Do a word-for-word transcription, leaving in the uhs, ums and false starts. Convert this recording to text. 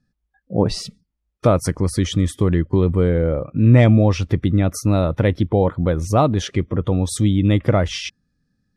Ось. Та, це класична історія, коли ви не можете піднятися на третій поверх без задишки, при тому свої найкращі